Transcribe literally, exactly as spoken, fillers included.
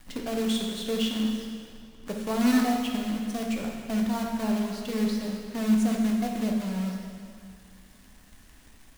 to other superstitions, the flying Dutchman, et cetera, and talk about it mysteriously, knowing something evidently was.